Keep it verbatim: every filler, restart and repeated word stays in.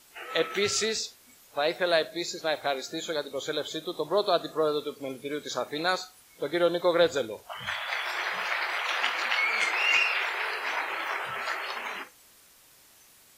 Επίσης, θα ήθελα επίσης να ευχαριστήσω για την προσέλευσή του τον πρώτο αντιπρόεδρο του Επιμελητηρίου της Αθήνας, τον κύριο Νίκο Γρέτζελο.